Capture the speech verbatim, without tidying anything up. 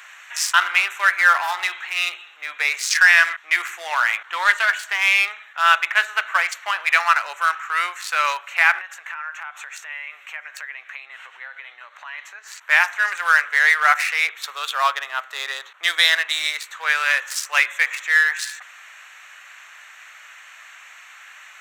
On the main floor here, all new paint, new base trim, new flooring. Doors are staying. Uh, because of the price point, we don't want to over-improve, so cabinets and countertops are staying. Cabinets are getting painted, but we are getting new appliances. Bathrooms were in very rough shape, so those are all getting updated. New vanities, toilets, light fixtures.